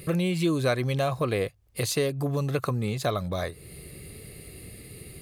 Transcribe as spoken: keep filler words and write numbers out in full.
नि जिउ जारिमिना हले एसे गुबुन रोखोमनि जालांबाय।